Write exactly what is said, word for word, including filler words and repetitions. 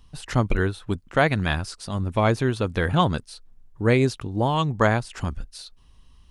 trumpeters with dragon masks on the visors of their helmets raised long brass trumpets.